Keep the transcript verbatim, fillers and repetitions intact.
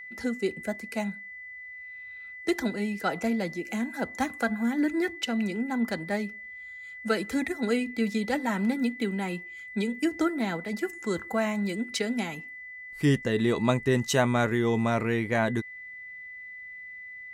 Thư viện Vatican. Đức Hồng Y gọi đây là dự án hợp tác văn hóa lớn nhất trong những năm gần đây. Vậy thưa Đức Hồng Y, điều gì đã làm nên những điều này? Những yếu tố nào đã giúp vượt qua những trở ngại? Khi tài liệu mang tên Cha Mario Marega được